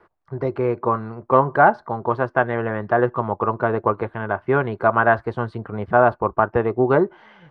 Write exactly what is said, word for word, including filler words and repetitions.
de que con Chromecast, con cosas tan elementales como Chromecast de cualquier generación y cámaras que son sincronizadas por parte de Google,